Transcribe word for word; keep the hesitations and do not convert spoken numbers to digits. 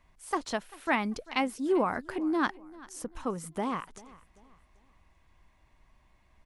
Such a friend as you are could not suppose that.